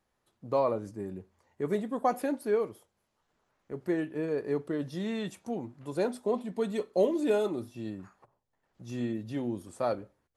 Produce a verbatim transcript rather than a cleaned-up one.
dólares dele. Eu vendi por quatrocentos euros. Eu, per, eh, eu perdi, tipo, duzentos conto depois de onze anos de, de, de uso, sabe?